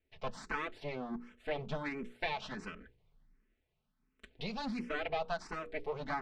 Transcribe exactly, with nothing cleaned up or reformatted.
that stops you from doing fascism. Do you think he thought about that stuff before he got